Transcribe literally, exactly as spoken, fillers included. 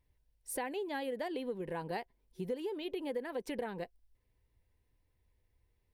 சனி ஞாயிறு தான் லீவு விடுறாங்க, இதுலயே மீட்டிங் எதுனா வச்சிடுறாங்க.